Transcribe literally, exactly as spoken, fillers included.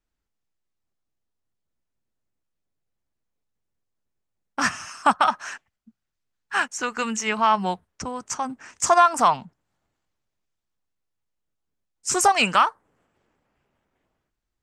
수금지, 화, 목, 토, 천, 천왕성. 수성인가?